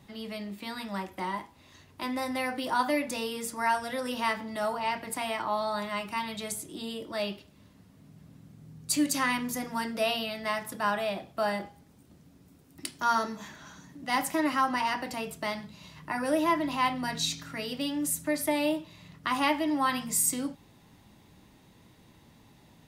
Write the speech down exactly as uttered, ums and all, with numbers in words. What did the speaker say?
I'm even feeling like that. And then there'll be other days where I literally have no appetite at all, and I kind of just eat like two times in one day, and that's about it. But um, that's kind of how my appetite's been. I really haven't had much cravings per se. I have been wanting soup.